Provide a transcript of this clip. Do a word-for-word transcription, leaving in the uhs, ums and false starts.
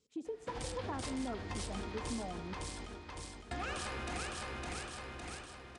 She said something about a note she sent her this morning.